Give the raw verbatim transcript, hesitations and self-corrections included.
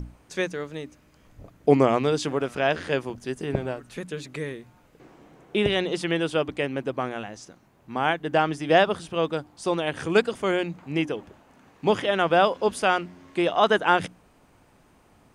Twitter of niet? Onder andere, ze worden vrijgegeven op Twitter inderdaad. Twitter is gay. Iedereen is inmiddels wel bekend met de banga-lijsten. Maar de dames die we hebben gesproken stonden er gelukkig voor hun niet op. Mocht je er nou wel op staan, kun je altijd aangeven